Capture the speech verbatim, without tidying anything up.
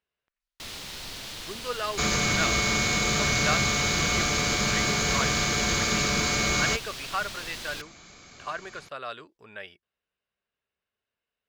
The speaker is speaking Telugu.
గుందోలావ్ అనేక విహార ప్రదేశాలు, ధార్మిక స్థలాలు ఉన్నాయి.